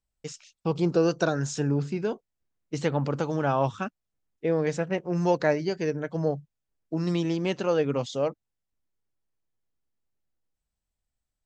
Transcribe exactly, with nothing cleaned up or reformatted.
Es fucking todo translúcido y se comporta como una hoja. Y como que se hace un bocadillo que tendrá como un milímetro de grosor.